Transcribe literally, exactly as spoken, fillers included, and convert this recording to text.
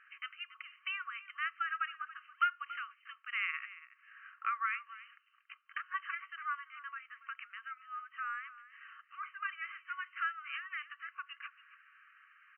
And people can feel it, and that's why nobody wants to fuck with your stupid ass. Alright? I'm not trying to sit around and do nobody that's fucking miserable all the time. Or somebody that has so much time on the internet that they're fucking...